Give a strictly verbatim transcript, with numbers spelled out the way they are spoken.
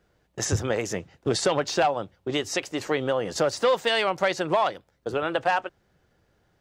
This is amazing. There was so much selling. We did sixty-three million. So it's still a failure on price and volume. Because what ended up happening?